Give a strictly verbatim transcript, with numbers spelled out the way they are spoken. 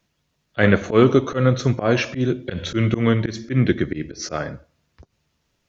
Eine Folge können zum Beispiel Entzündungen des Bindegewebes sein.